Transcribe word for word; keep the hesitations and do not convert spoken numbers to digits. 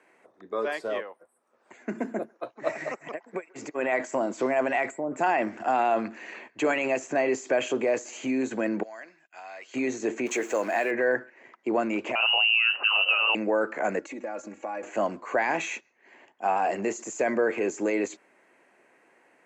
You both Thank sell. you. Everybody's doing excellent. So we're going to have an excellent time. Um, joining us tonight is special guest Hughes Winborn. Uh, Hughes is a feature film editor. He won the Academy Award work on the two thousand five film Crash. Uh, and this December, his latest